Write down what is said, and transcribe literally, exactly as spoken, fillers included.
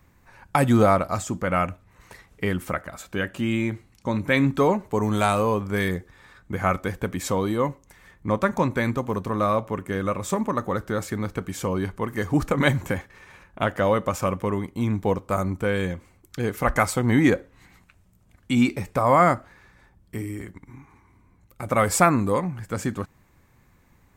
ayudar a superar el fracaso. Estoy aquí contento, por un lado, de dejarte este episodio. No tan contento, por otro lado, porque la razón por la cual estoy haciendo este episodio es porque justamente acabo de pasar por un importante eh, fracaso en mi vida. Y estaba eh, atravesando esta situación